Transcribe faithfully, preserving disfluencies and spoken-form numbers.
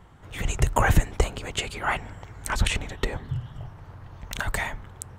You need the griffin thing, you Jiggy, right? That's what you need to do. Okay.